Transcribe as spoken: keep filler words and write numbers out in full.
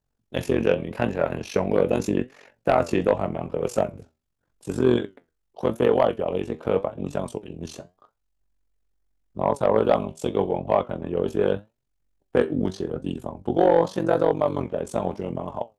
那些人，你看起来很凶恶，但是大家其实都还蛮和善的，只是会被外表的一些刻板印象所影响，然后才会让这个文化可能有一些被误解的地方。不过现在都慢慢改善，我觉得蛮好。